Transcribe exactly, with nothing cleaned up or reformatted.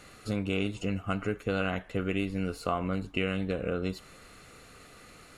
was engaged in hunter-killer activities in the Solomons during the early spring.